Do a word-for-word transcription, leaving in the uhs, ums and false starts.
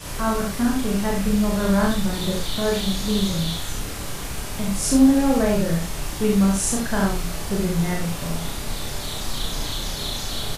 Our country had been overrun by the Persian legions, and sooner or later we must succumb to the inevitable.